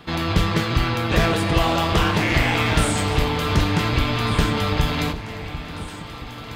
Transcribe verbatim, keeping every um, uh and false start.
There was blood on my hands.